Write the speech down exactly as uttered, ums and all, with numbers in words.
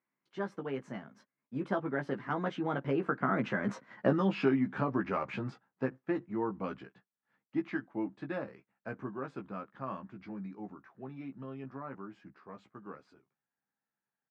Just the way it sounds. You tell Progressive how much you want to pay for car insurance, and they'll show you coverage options that fit your budget. Get your quote today at Progressive dot com to join the over twenty-eight million drivers who trust Progressive.